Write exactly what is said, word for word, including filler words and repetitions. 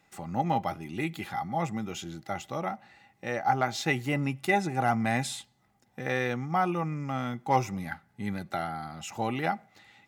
Φωνούμε, ο Παδηλίκη, χαμός, μην το συζητάς τώρα, ε, αλλά σε γενικές γραμμές, ε, μάλλον ε, κόσμια είναι τα σχόλια